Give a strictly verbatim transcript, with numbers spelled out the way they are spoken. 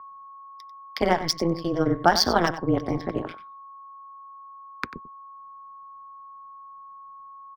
Queda restringido el paso a la cubierta inferior.